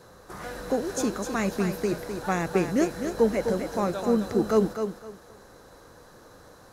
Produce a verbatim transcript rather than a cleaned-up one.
Cũng chỉ có vài bình xịt và bể nước cùng hệ thống vòi phun thủ công.